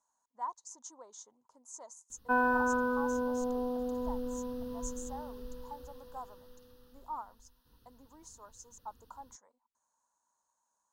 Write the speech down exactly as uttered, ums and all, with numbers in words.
That situation consists in the best possible state of defense and necessarily depends on the government, the arms, and the resources of the country.